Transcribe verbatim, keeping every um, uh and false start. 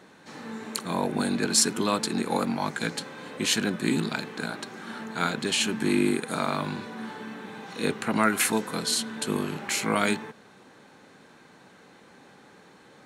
or when there is a glut in the oil market. It shouldn't be like that. Uh, there should be um, a primary focus to try